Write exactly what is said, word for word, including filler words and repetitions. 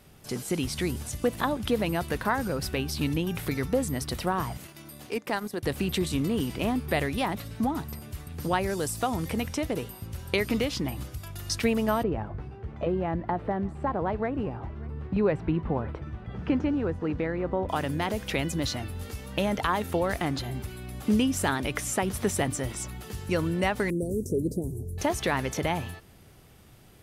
city streets without giving up the cargo space you need for your business to thrive. It comes with the features you need and, better yet, want. Wireless phone connectivity, air conditioning, streaming audio, A M F M satellite radio, U S B port, continuously variable automatic transmission, and I four engine. Nissan excites the senses. You'll never know till you try. Test drive it today.